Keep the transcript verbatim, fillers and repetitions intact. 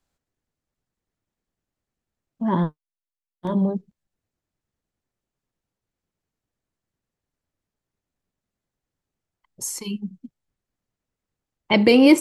Ah, ah, muito. Sim. É bem